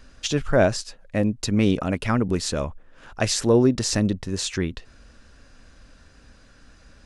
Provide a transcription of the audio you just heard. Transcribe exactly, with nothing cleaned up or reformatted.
Depressed, and to me, unaccountably so, I slowly descended to the street.